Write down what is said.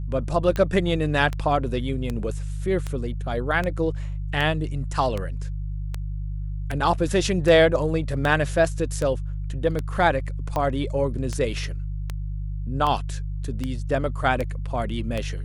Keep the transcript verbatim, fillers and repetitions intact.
but public opinion in that part of the Union was fearfully tyrannical and intolerant. And opposition dared only to manifest itself to Democratic Party organization, not to these Democratic Party measures.